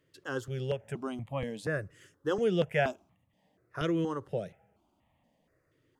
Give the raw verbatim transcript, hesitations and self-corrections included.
as we look to bring players in. Then we look at how do we want to play?